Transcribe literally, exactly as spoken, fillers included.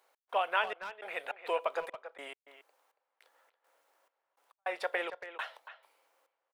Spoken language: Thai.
ก่อนหน้านี้ยังเห็นตัวปกติใครจะไปรู้